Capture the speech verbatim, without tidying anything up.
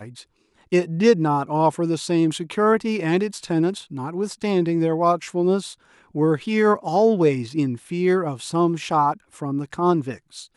It did not offer the same security, and its tenants, notwithstanding their watchfulness, were here always in fear of some shot from the convicts.